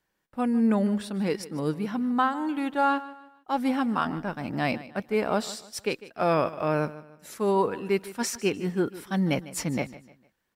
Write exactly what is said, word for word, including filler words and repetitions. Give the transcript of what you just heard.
på nogen som helst måde. Vi har mange lyttere, og vi har mange, der ringer ind. Og det er også skægt at, at få lidt forskellighed fra nat til nat.